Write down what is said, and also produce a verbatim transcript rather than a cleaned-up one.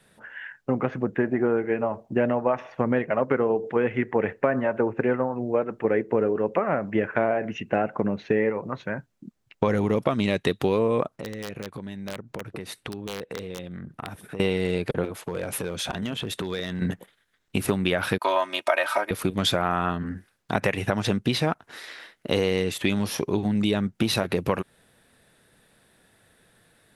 en un caso hipotético de que no, ya no vas a Sudamérica, ¿no? Pero puedes ir por España. ¿Te gustaría ir a un lugar por ahí, por Europa? Viajar, visitar, conocer o no sé. Por Europa, mira, te puedo eh, recomendar porque estuve em, hace, creo que fue hace dos años, estuve en, hice un viaje con mi pareja que fuimos a, aterrizamos en Pisa, eh, estuvimos un día en Pisa que por